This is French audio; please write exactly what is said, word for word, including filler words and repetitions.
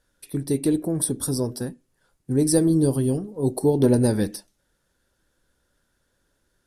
Si une difficulté quelconque se présentait, nous l'examinerions au cours de la navette.